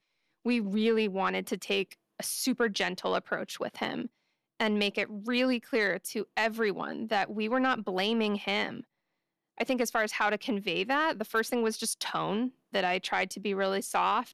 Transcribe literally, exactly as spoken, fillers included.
We really wanted to take a super gentle approach with him and make it really clear to everyone that we were not blaming him. I think as far as how to convey that, the first thing was just tone, that I tried to be really soft.